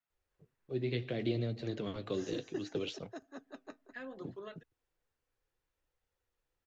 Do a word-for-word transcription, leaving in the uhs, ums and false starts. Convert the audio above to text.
ওইদিকে একটু আইডিয়া নেওয়ার জন্য তোমাকে কল দেয় আর কি, বুঝতে পারছো? হ্যাঁ বন্ধু, খুলনার